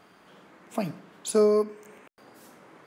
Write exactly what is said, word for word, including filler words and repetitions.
Fine. So